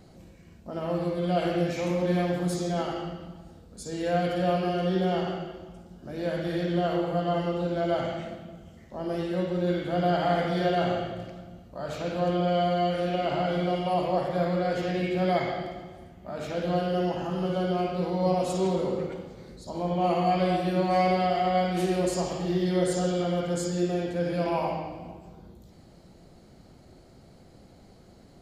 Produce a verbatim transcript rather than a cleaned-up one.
ونعوذ بالله من شرور أنفسنا وسيئات أعمالنا، من يهده الله فلا مضل له ومن يضلل فلا هادي له، وأشهد أن لا إله إلا الله وحده لا شريك له، وأشهد أن محمدًا عبده ورسوله صلى الله عليه وعلى آله وصحبه وسلم تسليمًا كثيرًا.